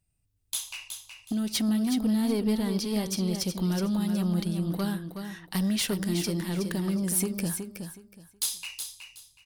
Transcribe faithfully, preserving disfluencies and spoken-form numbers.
Nokimanya ngu nareeba erangi ya kinekye kumara omwanya muringwa amaisho gangye niharugamu emiziga.